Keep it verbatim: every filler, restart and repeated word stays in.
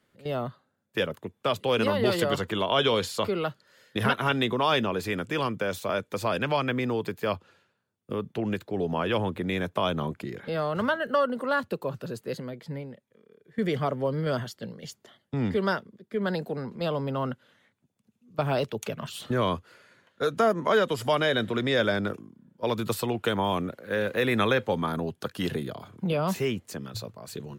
Joo. Tiedät, kun taas toinen joo, on bussipysäkillä joo. ajoissa. Kyllä. Niin hän, Mä... hän niin kuin aina oli siinä tilanteessa, että sai ne vaan ne minuutit ja tunnit kulumaan johonkin niin, että aina on kiire. Joo, no mä no, niin kuin lähtökohtaisesti esimerkiksi niin hyvin harvoin myöhästyn mistään. Mm. Kyllä mä, kyllä mä niin kuin mieluummin on vähän etukenossa. Joo. Tämä ajatus vaan eilen tuli mieleen. Aloitin tuossa lukemaan Elina Lepomäen uutta kirjaa. Joo. seitsemänsataa sivun